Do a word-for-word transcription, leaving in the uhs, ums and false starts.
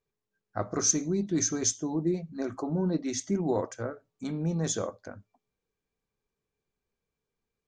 Ha proseguito i suoi studi nel comune di Stillwater, in Minnesota.